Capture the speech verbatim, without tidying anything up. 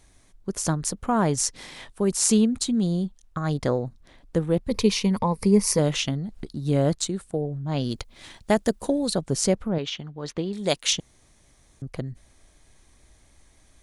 with some surprise, for it seemed to me idle, the repetition of the assertion heretofore made, that the cause of the separation was the election of Lincoln.